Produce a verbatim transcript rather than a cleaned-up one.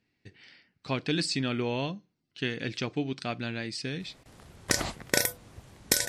کارتل سینالوآ که الچاپو بود قبلا رئیسش،